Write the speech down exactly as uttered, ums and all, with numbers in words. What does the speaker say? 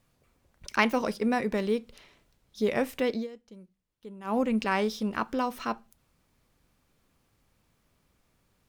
einfach euch immer überlegt, je öfter ihr den, genau den gleichen Ablauf habt,